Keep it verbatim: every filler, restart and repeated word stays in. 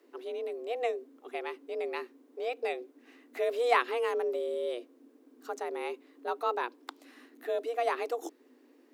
เอาพี่นิดหนึ่งนิดหนึ่งโอเคไหมนิดหนึ่งนะนิดหนึ่งคือพี่อยากให้งานมันดีเข้าใจไหมแล้วก็แบบคือพี่ก็อยากให้ทุก